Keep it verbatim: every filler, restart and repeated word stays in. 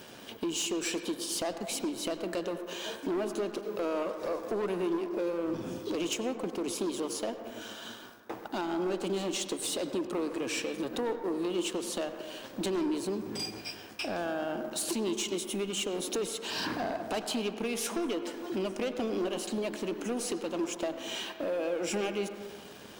еще шестидесятых, семидесятых годов. На мой взгляд, уровень речевой культуры снизился, но это не значит, что одни проигрыши. Зато увеличился динамизм, сценичность увеличилась. То есть потери происходят, но при этом наросли некоторые плюсы, потому что журналист